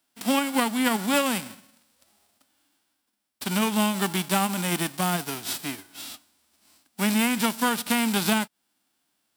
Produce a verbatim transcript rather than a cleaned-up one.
The point where we are willing to no longer be dominated by those fears. When the angel first came to Zechariah,